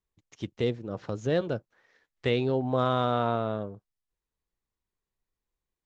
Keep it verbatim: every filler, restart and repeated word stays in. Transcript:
que teve na Fazenda, tem uma